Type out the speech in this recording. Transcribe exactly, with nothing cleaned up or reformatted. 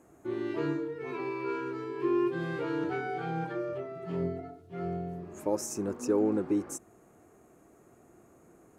Faszination ein bisschen.